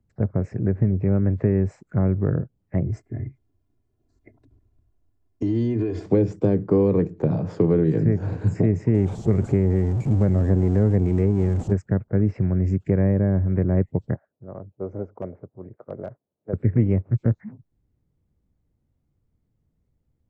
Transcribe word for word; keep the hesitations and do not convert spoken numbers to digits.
Está fácil, definitivamente es Albert Einstein. Y respuesta correcta, súper bien. Sí, sí, sí, porque, bueno, Galileo Galilei es descartadísimo, ni siquiera era de la época, ¿no? Entonces, cuando se publicó la, la teoría.